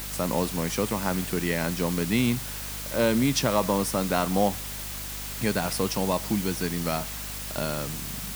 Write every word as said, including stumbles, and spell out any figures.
مثلا آزمایشات رو همینطوری انجام بدین، می چقدر مثلا در ماه یا در سال شما باید پول بذارین و